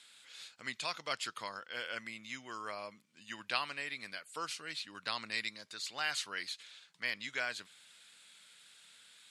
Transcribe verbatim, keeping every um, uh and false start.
I mean, talk about your car. I mean, you were um, you were dominating in that first race. You were dominating at this last race. Man, you guys have